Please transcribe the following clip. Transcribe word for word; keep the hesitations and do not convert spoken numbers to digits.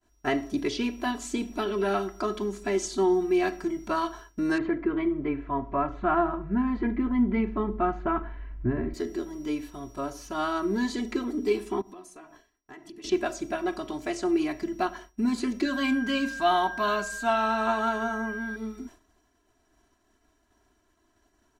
Un petit péché par-ci par-là, quand on fait son mea culpa. Monsieur le curé ne défend pas ça, monsieur le curé ne défend pas ça, monsieur le curé ne défend pas ça, monsieur le curé ne défend pas ça. Un petit péché par-ci par-là, quand on fait son mea culpa. Monsieur le curé ne défend pas ça.